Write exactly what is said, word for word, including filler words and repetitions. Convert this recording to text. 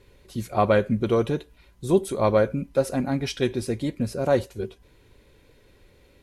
Tief arbeiten bedeutet, so zu arbeiten, dass ein angestrebtes Ergebnis erreicht wird.